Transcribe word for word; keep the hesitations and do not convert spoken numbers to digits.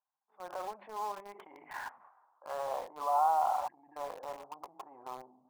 Foi dar um tio aqui. É, e lá a comida é muito incrível.